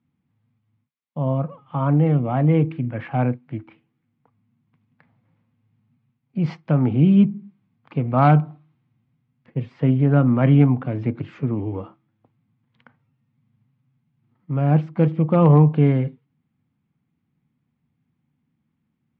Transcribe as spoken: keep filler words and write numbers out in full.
और आने वाले की बशारत भी थी। इस तमहीद के बाद फिर सैयदा मरियम का जिक्र शुरू हुआ। मैं अर्ज़ कर चुका हूँ कि